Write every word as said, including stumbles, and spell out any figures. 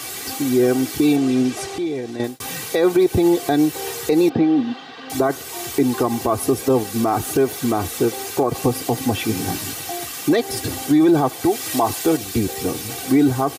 C M, K means K N N, everything and anything that encompasses the massive, massive corpus of machine learning. Next, we will have to master deep learning. We will have